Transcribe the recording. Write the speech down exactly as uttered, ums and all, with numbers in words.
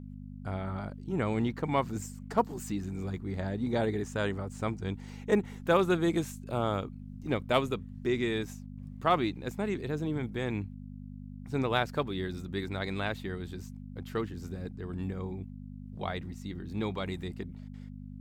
Uh, you know, when you come off a couple seasons like we had, you got to get excited about something. And that was the biggest, uh, you know, that was the biggest, probably, it's not even, it hasn't even been, it's in the last couple of years is the biggest knock. And last year was just atrocious that there were no wide receivers, nobody they could